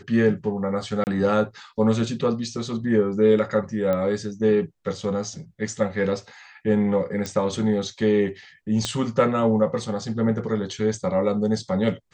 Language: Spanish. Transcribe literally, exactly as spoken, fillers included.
piel, por una nacionalidad, o no sé si tú has visto esos videos de la cantidad a veces de personas extranjeras en, en Estados Unidos que insultan a una persona simplemente por el hecho de estar hablando en español.